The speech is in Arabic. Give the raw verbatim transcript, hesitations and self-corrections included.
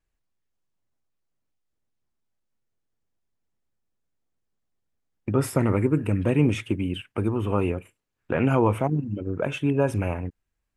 بص، انا بجيب الجمبري مش كبير، بجيبه صغير، لان هو فعلا ما بيبقاش ليه لازمه يعني.